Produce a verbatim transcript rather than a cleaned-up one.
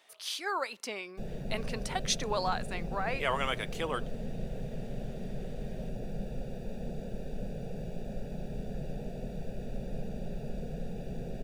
curating and contextualizing, right? Yeah, we're gonna make a killer.